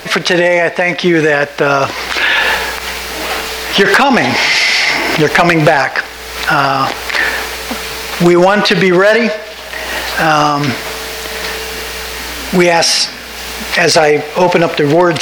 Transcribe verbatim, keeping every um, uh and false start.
For today, I thank you that uh, you're coming. You're coming back. Uh, we want to be ready. Um, we ask, as I open up the Word